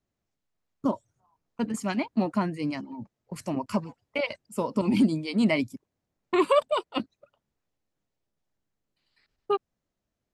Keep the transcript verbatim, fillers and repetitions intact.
そう。私はね、もう完全にあの、お布団をかぶって、そう、透明人間になりき